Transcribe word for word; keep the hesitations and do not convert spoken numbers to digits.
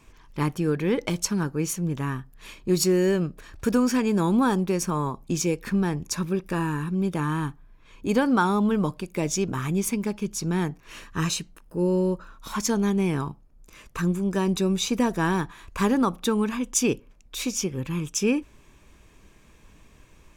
라디오를 애청하고 있습니다. 요즘 부동산이 너무 안 돼서 이제 그만 접을까 합니다. 이런 마음을 먹기까지 많이 생각했지만 아쉽고 허전하네요. 당분간 좀 쉬다가 다른 업종을 할지 취직을 할지